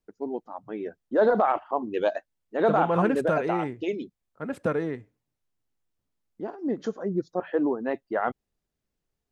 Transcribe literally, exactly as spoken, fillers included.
في فول وطعميه يا جدع، ارحمني بقى يا طب جدع، امال ارحمني هنفطر بقى، ايه؟ تعبتني. هنفطر ايه؟ يا عم نشوف اي فطار حلو هناك يا عم.